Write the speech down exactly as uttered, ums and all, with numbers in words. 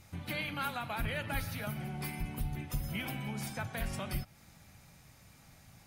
Queima labaredas de amor e um busca-pé solitário.